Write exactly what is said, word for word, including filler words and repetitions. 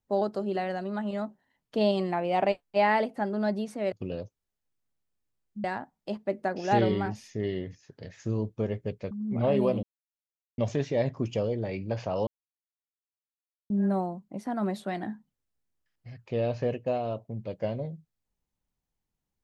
fotos y la verdad me imagino que en la vida real, estando uno allí, se verá espectacular o Sí, más. sí, es es súper espectacular. No, y bueno, Vale, no sé si has escuchado de la isla Saona, no, esa no me suena. queda cerca a Punta Cana